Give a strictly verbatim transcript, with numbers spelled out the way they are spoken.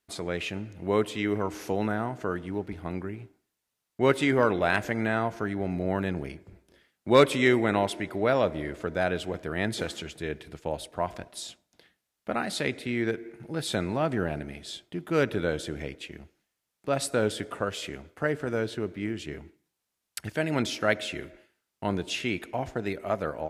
consolation. Woe to you who are full now, for you will be hungry. Woe to you who are laughing now, for you will mourn and weep. Woe to you when all speak well of you, for that is what their ancestors did to the false prophets. But I say to you that, listen, love your enemies, do good to those who hate you, bless those who curse you, pray for those who abuse you. If anyone strikes you on the cheek, offer the other also.